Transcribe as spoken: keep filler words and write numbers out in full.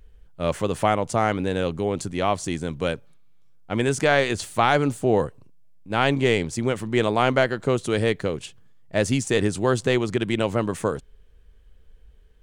uh, for the final time, and then it'll go into the offseason. But, I mean, this guy is five and four, nine games. He went from being a linebacker coach to a head coach. As he said, his worst day was going to be November first.